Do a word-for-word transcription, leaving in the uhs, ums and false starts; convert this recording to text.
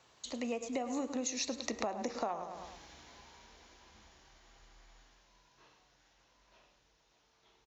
Чтобы я тебя выключу, чтобы ты поотдыхала.